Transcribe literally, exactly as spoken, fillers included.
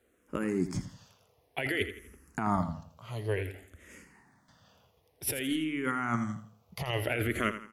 Like, I agree. Um, I agree. So you um, kind of, as we kind of